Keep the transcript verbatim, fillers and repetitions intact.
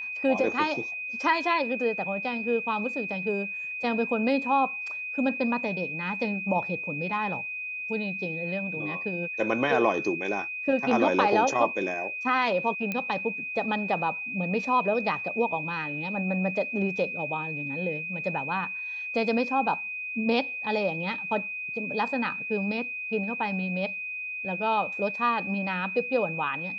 คือจะให้ใช่ใช่คือแต่ของแจงคือความรู้สึกแจงคือแจงเป็นคนไม่ชอบคือมันเป็นมาแต่เด็กนะแจงบอกเหตุผลไม่ได้หรอกพูดจริงๆในเรื่องตรงนี้คือแต่มันไม่อร่อยถูกไหมล่ะคือกินเข้าไปแล้วชอบไปแล้วใช่พอกินเข้าไปปุ๊บจะมันจะแบบเหมือนไม่ชอบแล้วอยากจะอ้วกออกมาอย่างเงี้ยมันมันมันจะรีเจ็คออกมาอย่างนั้นเลยมันจะแบบว่าแจงจะไม่ชอบแบบเม็ดอะไรอย่างเงี้ยพอลักษณะคือเม็ดกินเข้าไปมีเม็ดแล้วก็รสชาติมีน้ำเปรี้ยวๆหวานๆเงี้ย